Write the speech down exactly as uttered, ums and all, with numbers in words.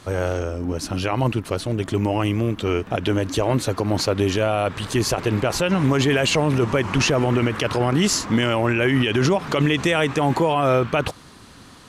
Euh, ou à Saint-Germain, de toute façon, dès que le Morin il monte à deux mètres quarante, ça commence à déjà piquer certaines personnes. Moi j'ai la chance de ne pas être touché avant deux mètres quatre-vingt-dix, mais on l'a eu il y a deux jours. Comme les terres étaient encore euh, pas trop